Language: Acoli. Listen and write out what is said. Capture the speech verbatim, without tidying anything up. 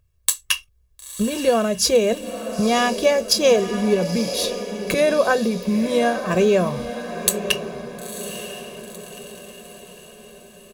Million acel nyang ki acel i wi abic kelo alip mia aryo.